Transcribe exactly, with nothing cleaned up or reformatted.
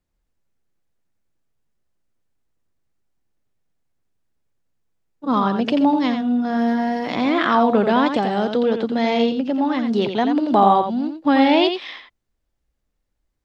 Đúng rồi, mấy cái món ăn ờ, Á Âu đồ đó, trời ơi tôi là tôi mê mấy cái món ăn Việt lắm, bún bò, bún Huế.